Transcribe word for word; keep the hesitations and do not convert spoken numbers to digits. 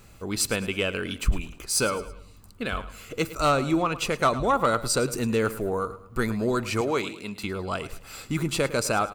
or we spend together each week. So, you know, if uh, you want to check out more of our episodes and therefore bring more joy into your life, you can check us out